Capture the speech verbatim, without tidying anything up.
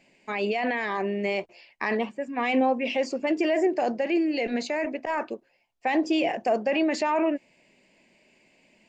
معينة، عن عن إحساس معين هو بيحسه، فأنت لازم تقدري المشاعر بتاعته، فأنت تقدري مشاعره.